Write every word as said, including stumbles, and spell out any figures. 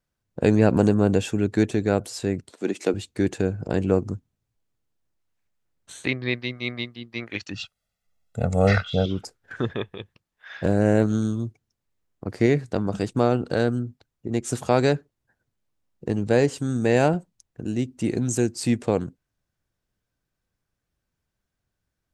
Irgendwie hat man immer in der Schule Goethe gehabt, deswegen würde ich, glaube ich, Goethe einloggen. Ding, ding, ding, ding, ding, ding, ding, richtig. Jawohl, sehr gut. Ähm, okay, dann mache ich mal ähm, die nächste Frage. In welchem Meer liegt die Insel Zypern?